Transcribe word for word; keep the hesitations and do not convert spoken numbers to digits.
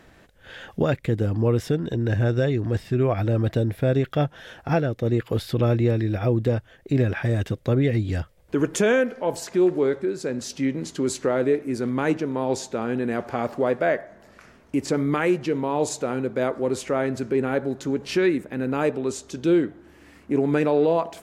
وأكد موريسون أن هذا يمثل علامة فارقة على طريق أستراليا للعودة إلى الحياة الطبيعية. The return of skilled workers and students to Australia is a major milestone in our pathway back. It's a major milestone about what Australians have been able to achieve and enable us to do. It will mean a lot